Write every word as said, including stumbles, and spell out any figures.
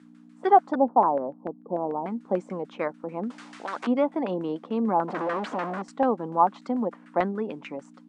"Sit up to the fire," said Caroline, placing a chair for him, while Edith and Amy came round to the other side of the stove and watched him with friendly interest.